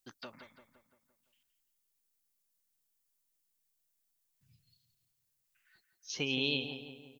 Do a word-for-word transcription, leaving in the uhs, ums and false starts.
Listo. Sí.